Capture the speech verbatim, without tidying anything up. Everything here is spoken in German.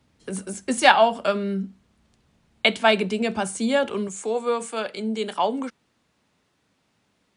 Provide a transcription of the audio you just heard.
es, es ist ja auch ähm, etwaige Dinge passiert und Vorwürfe in den Raum gestellt